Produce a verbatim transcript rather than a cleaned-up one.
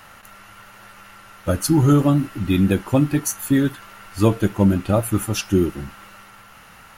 Bei Zuhörern, denen der Kontext fehlt, sorgt der Kommentar für Verstörung.